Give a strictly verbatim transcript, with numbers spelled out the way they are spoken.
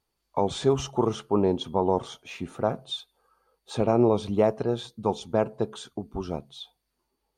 Els seus corresponents valors xifrats seran les lletres dels vèrtexs oposats.